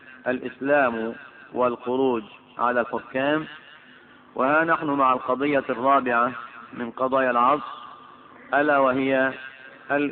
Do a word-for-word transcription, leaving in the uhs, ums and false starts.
الإسلام والخروج على الحكام. وها نحن مع القضية الرابعة من قضايا العصر، ألا وهي